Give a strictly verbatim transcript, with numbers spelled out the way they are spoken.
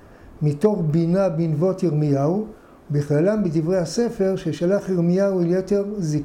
מתוך בינה בנבות ירמיהו, בכללם בדברי הספר ששלח ירמיהו אל יתר